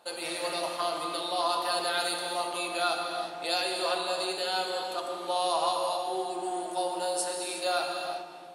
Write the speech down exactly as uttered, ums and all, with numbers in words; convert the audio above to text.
به والأرحام إن الله كان عليكم رقيبا يا أيها الذين آمنوا اتقوا الله